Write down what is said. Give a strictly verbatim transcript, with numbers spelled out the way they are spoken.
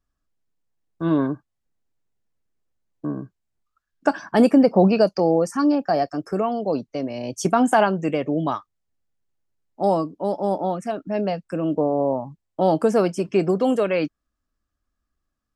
응, 응. 그러니까, 아니, 근데 거기가 또 상해가 약간 그런 거 있다며. 지방 사람들의 로마. 어, 어, 어, 어, 삶- 삶의 그런 거. 어, 그래서 이제 이렇게 노동절에